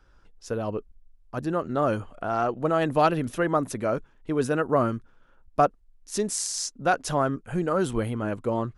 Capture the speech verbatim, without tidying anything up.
said Albert. I do not know. Uh, when I invited him three months ago, he was then at Rome, but since that time, who knows where he may have gone.